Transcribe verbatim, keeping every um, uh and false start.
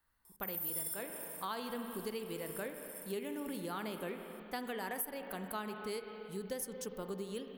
படை வீரர்கள், ஆயிரம் குதிரை வீரர்கள், எழுநூறு யானைகள் தங்கள் அரசரை கண்காணித்து யுத்த சுற்று பகுதியில்